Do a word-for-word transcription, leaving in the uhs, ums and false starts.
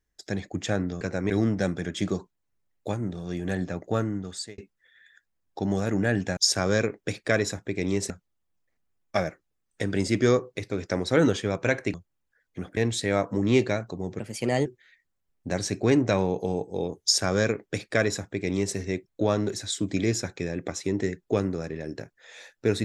están escuchando. Acá también preguntan, pero chicos, ¿cuándo doy un alta? ¿Cuándo sé cómo dar un alta? Saber pescar esas pequeñezas. A ver, en principio, esto que estamos hablando lleva práctica. Que nos ven, lleva muñeca como profesional. Darse cuenta o, o, o saber pescar esas pequeñeces de cuándo, esas sutilezas que da el paciente de cuándo dar el alta. Pero si